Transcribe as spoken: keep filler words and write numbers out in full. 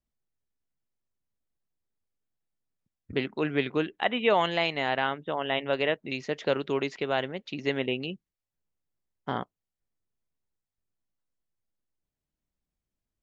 बिल्कुल बिल्कुल, अरे ये ऑनलाइन है, आराम से ऑनलाइन वगैरह रिसर्च करूँ थोड़ी इसके बारे में, चीजें मिलेंगी। हाँ